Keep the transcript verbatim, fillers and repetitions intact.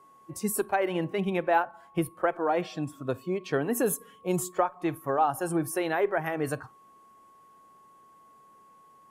anticipating and thinking about his preparations for the future. And this is instructive for us. As we've seen, Abraham is a